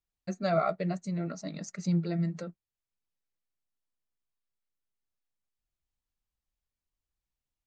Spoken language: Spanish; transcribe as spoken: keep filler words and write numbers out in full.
Es nueva, apenas tiene unos años que se implementó.